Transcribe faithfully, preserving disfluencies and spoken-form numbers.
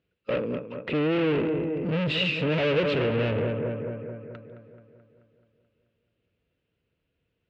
اوكي ماشي هذا